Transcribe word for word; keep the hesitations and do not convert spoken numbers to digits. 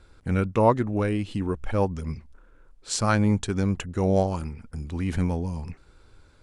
In a dogged way he repelled them, signing to them to go on and leave him alone.